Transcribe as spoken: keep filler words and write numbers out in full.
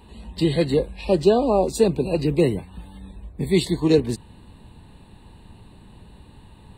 دي حاجه حاجه سامبل، حاجه باهيه، ما فيش لي كولير بزاف.